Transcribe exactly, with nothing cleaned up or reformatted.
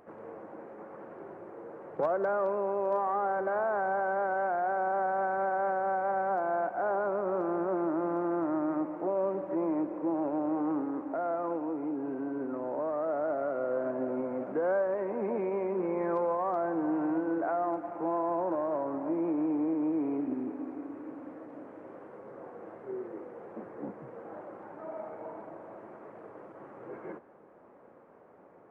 ولو على أنفسكم أو الوالدين والأقربين